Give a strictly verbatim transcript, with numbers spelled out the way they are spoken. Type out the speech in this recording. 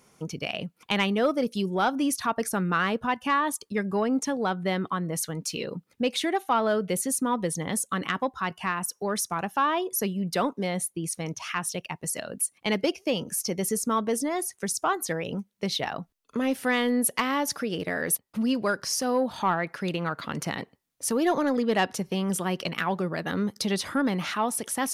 today. And I know that if you love these topics on my podcast, you're going to love them on this one too. Make sure to follow This is Small Business on Apple Podcasts or Spotify so you don't miss these fantastic episodes. And a big thanks to This is Small Business for sponsoring the show. My friends, as creators, we work so hard creating our content. So we don't want to leave it up to things like an algorithm to determine how successful